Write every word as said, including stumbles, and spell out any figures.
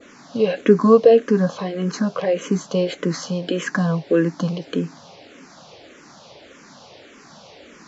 You have to go back to the financial crisis days to see this kind of volatility.